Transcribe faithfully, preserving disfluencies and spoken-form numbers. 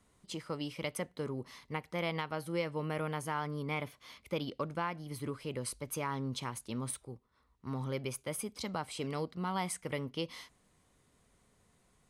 čichových receptorů, na které navazuje vomeronazální nerv, který odvádí vzruchy do speciální části mozku. Mohli byste si třeba všimnout malé skvrnky